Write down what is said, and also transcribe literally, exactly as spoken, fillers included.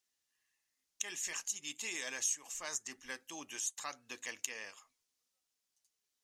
Quelle fertilité à la surface des plateaux de strates de calcaire!